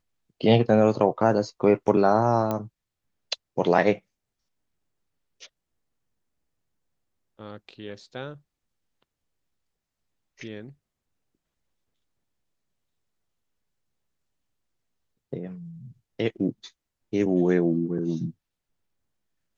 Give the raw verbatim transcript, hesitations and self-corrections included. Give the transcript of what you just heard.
Tiene que tener otra vocal, así que voy a ir por la A, por la E. Aquí está. Bien. Em, E U. E U, E U, E U.